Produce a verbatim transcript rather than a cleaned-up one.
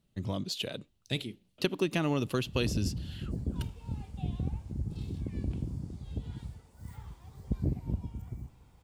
in Columbus, Chad. Thank you. Typically kind of one of the first places.